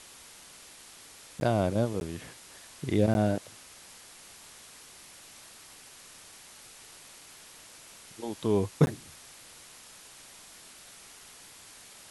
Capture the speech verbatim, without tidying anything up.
Caramba, bicho. E a voltou.